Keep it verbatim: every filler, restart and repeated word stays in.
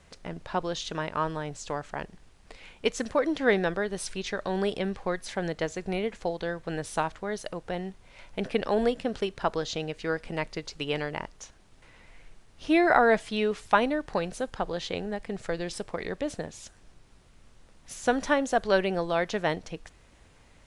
and publish to my online storefront. It's important to remember this feature only imports from the designated folder when the software is open and can only complete publishing if you are connected to the internet. Here are a few finer points of publishing that can further support your business. Sometimes uploading a large event takes